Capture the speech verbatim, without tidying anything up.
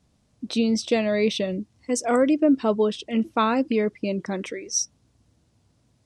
"June's Generation" has already been published in five European countries.